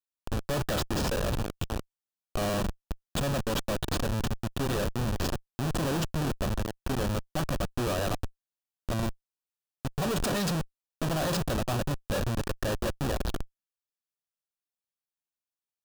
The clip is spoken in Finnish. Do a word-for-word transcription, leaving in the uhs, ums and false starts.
podcastissa ja uh, somepostauksissa kirjoja ihmisissä. Nyt tulee just muuttaa kirjoja myös takava työajana. Uh, haluaisitko ensin esitellä vähän itseäsi, ketkä ei tiedä?